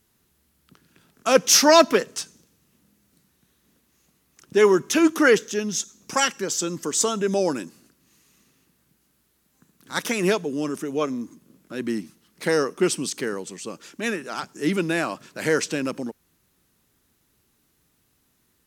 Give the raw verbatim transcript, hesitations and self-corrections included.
A trumpet. There were two Christians practicing for Sunday morning. I can't help but wonder if it wasn't maybe carol, Christmas carols or something. Man, it, I, even now, the hair stand up on the